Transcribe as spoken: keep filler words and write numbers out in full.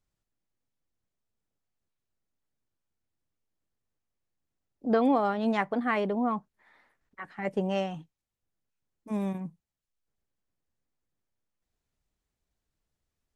Đúng rồi, nhưng nhạc vẫn hay đúng không? Nhạc hay thì nghe. Ừ.